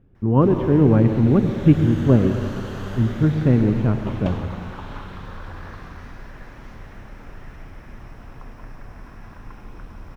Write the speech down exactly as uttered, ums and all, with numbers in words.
We want to turn away from what's taking place in First Samuel chapter seven.